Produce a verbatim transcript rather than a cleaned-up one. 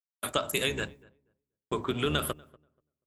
أخطأت أيضا، وكلنا خطأ.